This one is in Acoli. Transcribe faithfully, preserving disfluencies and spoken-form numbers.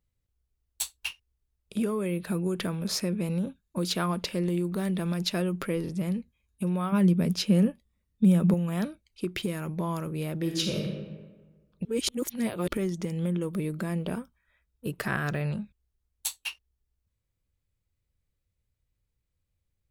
Yoweri Kaguta Museveni ochako telo Uganda macalo president I mwaka alip achiel mia abongwen ki pyera aboro wiye abicel. Ne en president me lobo Uganda I kare ni.